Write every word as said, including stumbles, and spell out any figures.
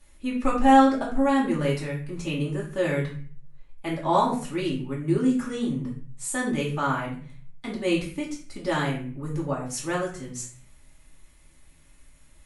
He propelled a perambulator containing the third, and all three were newly cleaned, Sunday-fied, and made fit to dine with the wife's relatives.